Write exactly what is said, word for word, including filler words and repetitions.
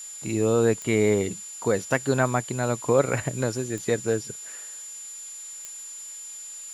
sentido de que cuesta que una máquina lo corra. No sé si es cierto eso.